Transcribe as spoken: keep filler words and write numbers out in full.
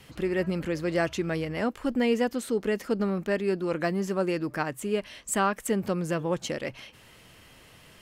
Privrednim proizvođačima je neophodna i zato su u prethodnom periodu organizovali edukacije sa akcentom za voćare.